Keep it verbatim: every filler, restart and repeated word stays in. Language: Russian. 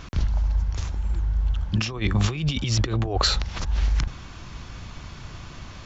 джой выйди из sberbox